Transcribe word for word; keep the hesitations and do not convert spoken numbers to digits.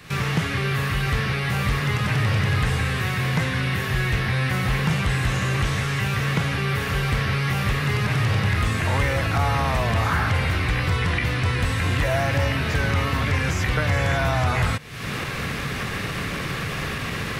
Getting to despair.